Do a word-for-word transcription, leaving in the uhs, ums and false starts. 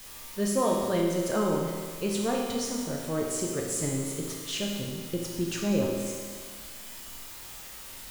The soul claims its own, its right to suffer for its secret sins, its shirking, its betrayals.